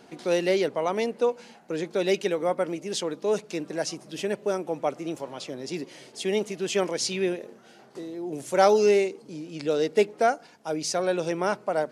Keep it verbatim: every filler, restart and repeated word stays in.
Proyecto de ley al Parlamento, proyecto de ley que lo que va a permitir sobre todo es que entre las instituciones puedan compartir información. Es decir, si una institución recibe eh, un fraude y, y lo detecta, avisarle a los demás para